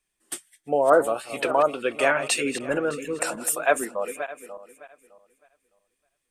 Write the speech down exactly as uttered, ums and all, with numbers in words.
Moreover, he demanded a guaranteed minimum income for everybody.